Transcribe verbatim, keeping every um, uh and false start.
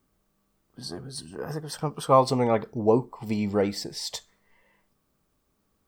It was, it was I think it was called something like Woke v Racist.